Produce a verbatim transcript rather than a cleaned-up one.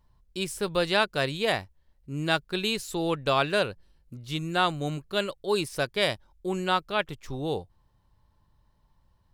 इस बजह करियै नकली सौ डालर जिन्ना मुमकन होई सकै उन्ना घट्ट छुहो।